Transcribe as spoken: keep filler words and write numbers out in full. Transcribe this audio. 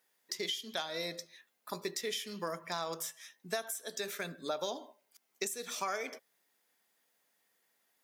diet, competition workouts, that's a different level. Is it hard?